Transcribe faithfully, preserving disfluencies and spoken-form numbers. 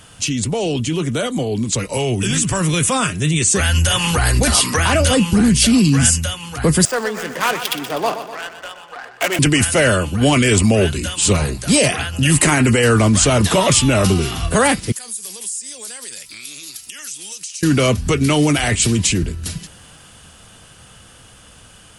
cheese mold, you look at that mold and it's like, oh, this you, is perfectly fine. Then you get sick. Random, random, Which random, I don't like blue random, cheese, random, but for some reason cottage cheese I love. I mean, to be fair, one is moldy, so yeah, you've kind of erred on the side of caution there, I believe. Correct. It comes with a little seal and everything. Mm-hmm. Yours looks chewed up, but no one actually chewed it.